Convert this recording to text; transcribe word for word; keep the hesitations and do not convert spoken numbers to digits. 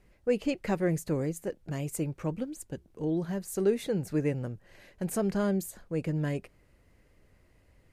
We keep covering stories that may seem problems, but all have solutions within them, and sometimes we can make